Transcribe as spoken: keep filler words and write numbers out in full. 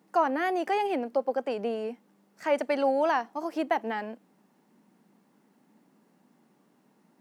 ก่อนหน้านี้ก็ยังเห็นเป็นตัวปกติดีใครจะไปรู้ล่ะว่าเขาคิดแบบนั้น